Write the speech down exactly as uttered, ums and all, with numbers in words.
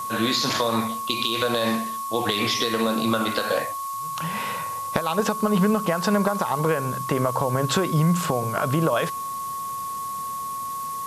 Analysen von gegebenen Problemstellungen immer mit dabei. Herr Landeshauptmann, ich würde noch gern zu einem ganz anderen Thema kommen, zur Impfung. Wie läuft